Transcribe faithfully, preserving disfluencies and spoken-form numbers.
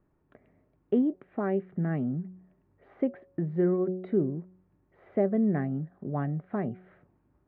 eight five nine, six zero two, seven nine one five.